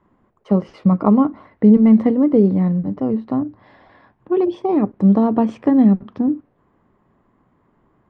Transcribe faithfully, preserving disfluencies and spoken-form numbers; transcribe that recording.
çalışmak ama benim mentalime de iyi gelmedi. O yüzden böyle bir şey yaptım. Daha başka ne yaptın?